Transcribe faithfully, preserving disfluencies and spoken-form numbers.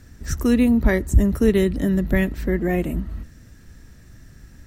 excluding parts included in the Brantford riding.